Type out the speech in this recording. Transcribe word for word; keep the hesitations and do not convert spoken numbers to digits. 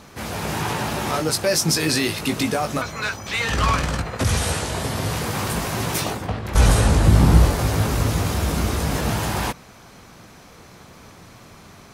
Alles bestens, Izzy. Gib die Daten ab. Das Ziel neu.